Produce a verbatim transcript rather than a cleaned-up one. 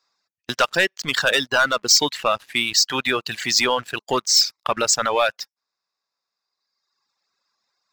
التقيت ميخائيل دانا بالصدفة في استوديو تلفزيون في القدس قبل سنوات.